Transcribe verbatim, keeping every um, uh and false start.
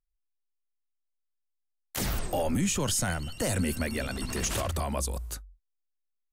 A műsorszám termék megjelenítést tartalmazott.